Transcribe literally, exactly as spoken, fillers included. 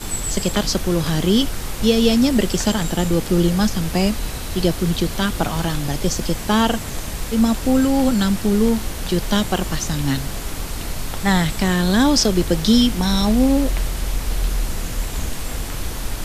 sekitar sepuluh hari, biayanya berkisar antara dua puluh lima sampai tiga puluh juta per orang, berarti sekitar lima puluh sampai enam puluh juta per pasangan. Nah, kalau Sobi Pegi mau